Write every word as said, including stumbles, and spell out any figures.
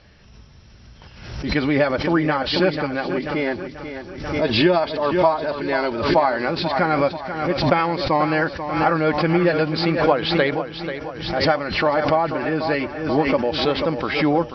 because we have a three-notch system that we can adjust our pot up and down over the fire. Now this is kind of a, it's balanced on there. I don't know, to me that doesn't seem quite as stable as having a tripod, but it is a workable system for sure.